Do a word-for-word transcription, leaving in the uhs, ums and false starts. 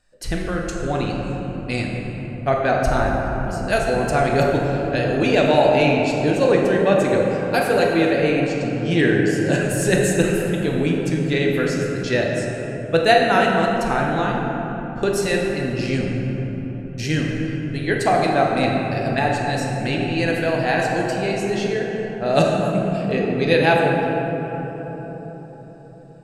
September twentieth. Man, talk about time. That's a long time ago. Uh, we have all aged. It was only three months ago. I feel like we have aged years since the freaking week two game versus the Jets. But that nine-month timeline puts him in June. June. But you're talking about, man, imagine this. Maybe the N F L has O T As this year. Uh, it, we didn't have them.